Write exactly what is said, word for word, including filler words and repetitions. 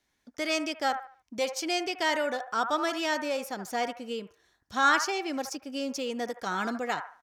ഉത്തരേന്ത്യക്കാർ ദക്ഷിണേന്ത്യക്കാരോട് അപമര്യാദയായി സംസാരിക്കുകയും ഭാഷയെ വിമർശിക്കുകയും ചെയ്യുന്നത് കാണുമ്പോഴാ